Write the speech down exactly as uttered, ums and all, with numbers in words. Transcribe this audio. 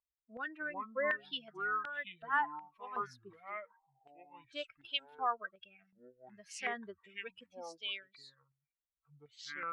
wondering where he had heard that voice before. Dick came forward again and ascended the rickety stairs.